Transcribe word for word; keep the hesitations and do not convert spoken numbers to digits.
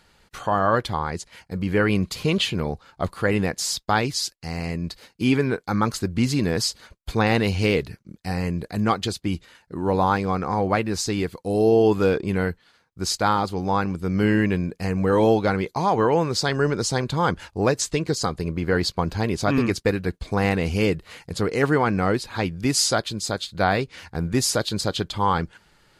prioritize and be very intentional of creating that space, and even amongst the busyness, plan ahead and, and not just be relying on, oh, wait to see if all the, you know, the stars will align with the moon and, and we're all going to be, oh, we're all in the same room at the same time. Let's think of something and be very spontaneous. I mm. think it's better to plan ahead. And so everyone knows, hey, this such and such day and this such and such a time,